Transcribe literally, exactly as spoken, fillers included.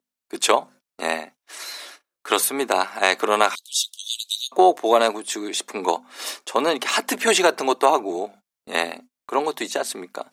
그쵸? 예. 그렇습니다. 예, 그러나 꼭 보관하고 싶은 거. 저는 이렇게 하트 표시 같은 것도 하고, 예. 그런 것도 있지 않습니까?